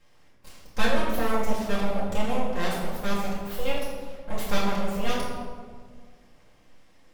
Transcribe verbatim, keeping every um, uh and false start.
Damit sollen sich junge Modelle beispielsweise gezielt und standardisiert